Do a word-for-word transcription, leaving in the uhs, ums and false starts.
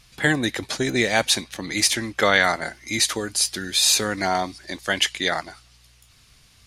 Apparently completely absent from eastern Guyana, eastwards through Suriname and French Guiana.